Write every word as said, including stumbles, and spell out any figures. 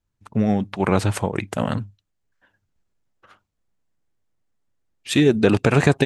Como tu raza favorita, man. Sí, de, de los perros que has